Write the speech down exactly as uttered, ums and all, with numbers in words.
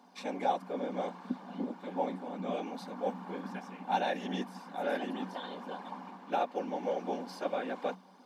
Chien de garde quand même, hein. Donc bon, il faut un homme, c'est bon. Oui, ça, c'est... À la limite, à la limite. Là, pour le moment, bon, ça va, il n'y a pas de